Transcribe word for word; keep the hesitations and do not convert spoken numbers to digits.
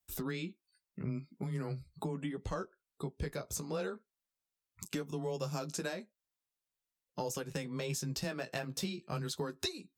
three, and, you know, go do your part. Go pick up some litter. Give the world a hug today. Also like to thank Mason Tim at M T underscore the